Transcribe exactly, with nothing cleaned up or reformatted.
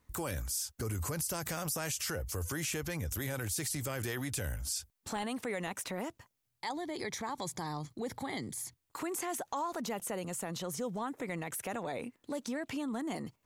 Quince. Go to quince.com slash trip for free shipping and three sixty-five day returns. Planning for your next trip? Elevate your travel style with Quince. Quince has all the jet-setting essentials you'll want for your next getaway, like European linen,